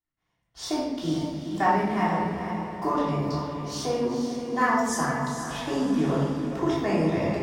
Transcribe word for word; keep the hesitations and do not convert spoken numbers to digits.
Llyncu, Felinheli, Gwrhyd, Lliw, Nawlsant, Rheibiwr, Pwllmeurig,